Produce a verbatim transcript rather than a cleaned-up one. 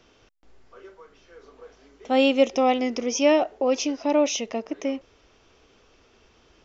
Твои виртуальные друзья очень хорошие, как и ты.